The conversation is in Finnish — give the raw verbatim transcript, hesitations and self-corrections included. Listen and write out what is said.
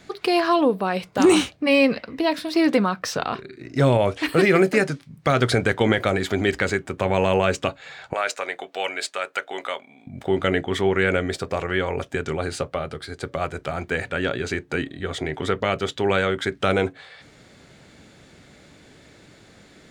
Putki ei halua vaihtaa, niin, niin pitääkö sun silti maksaa? Joo, no siinä on ne tietyt päätöksentekomekanismit, mitkä sitten tavallaan laista, laista niin kuin ponnistaa, että kuinka, kuinka niin kuin suuri enemmistö tarvitsee olla tietynlaisissa päätöksissä, että se päätetään tehdä. Ja, ja sitten jos niin kuin se päätös tulee ja yksittäinen